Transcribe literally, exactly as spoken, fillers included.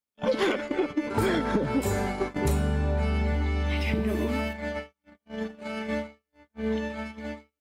I don't know.